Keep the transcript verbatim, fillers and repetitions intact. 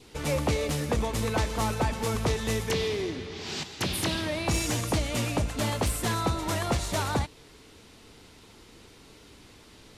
Live up the life, call life worth the living. Serenity, yeah, the sun will shine.